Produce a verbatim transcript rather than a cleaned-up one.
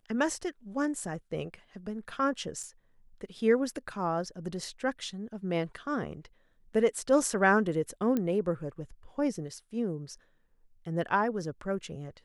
I must at once, I think, have been conscious that here was the cause of the destruction of mankind, that it still surrounded its own neighborhood with poisonous fumes, and that I was approaching it.